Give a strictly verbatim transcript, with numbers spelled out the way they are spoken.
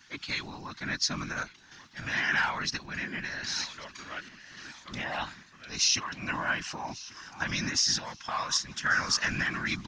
Okay, we're looking at some of the man hours that went into this. Yeah, they shortened the rifle. I mean, this is all polished internals and then rebuilt.